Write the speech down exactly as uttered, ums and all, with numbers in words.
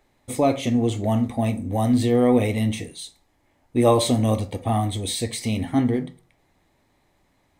deflection was one point one zero eight inches. We also know that the pounds was sixteen hundred.